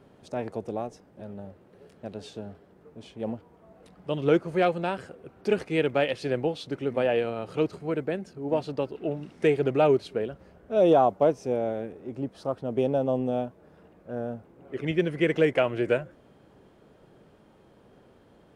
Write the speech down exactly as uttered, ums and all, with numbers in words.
is het eigenlijk al te laat en uh, ja, dat is, uh, dat is jammer. Dan het leuke voor jou vandaag, terugkeren bij F C Den Bosch, de club waar jij uh, groot geworden bent. Hoe was het dat om tegen de Blauwe te spelen? Uh, ja, apart. Uh, ik liep straks naar binnen en dan... Uh, uh... Je ging niet in de verkeerde kleedkamer zitten, hè?